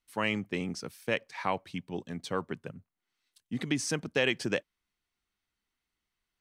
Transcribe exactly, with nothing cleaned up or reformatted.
frame things affect how people interpret them. You can be sympathetic to the